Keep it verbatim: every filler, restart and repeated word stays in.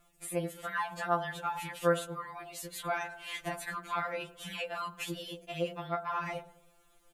Save five dollars off your first order when you subscribe. That's Kopari, K O P A R I.